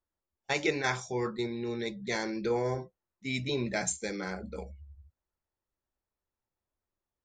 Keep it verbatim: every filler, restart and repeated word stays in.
اگه نخوردیم نون گندم دیدیم دست مردم.